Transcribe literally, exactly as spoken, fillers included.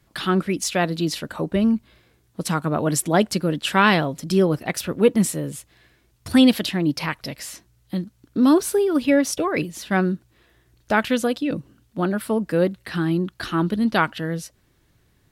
concrete strategies for coping. We'll talk about what it's like to go to trial, to deal with expert witnesses, plaintiff attorney tactics. And mostly you'll hear stories from doctors like you. Wonderful, good, kind, competent doctors